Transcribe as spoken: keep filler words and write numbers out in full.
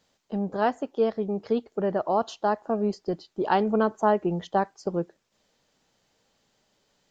Im Dreißigjährigen Krieg wurde der Ort stark verwüstet, die Einwohnerzahl ging stark zurück.